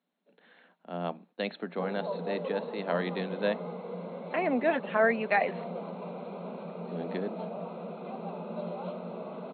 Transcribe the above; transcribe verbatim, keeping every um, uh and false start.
Um, thanks for joining us today, Jesse. How are you doing today? I am good. How are you guys? Doing good.